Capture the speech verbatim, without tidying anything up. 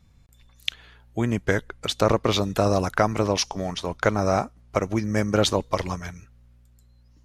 Winnipeg està representada a la Cambra dels Comuns del Canadà per vuit membres del parlament.